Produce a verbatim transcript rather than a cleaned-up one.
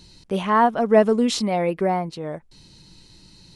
They have a revolutionary grandeur.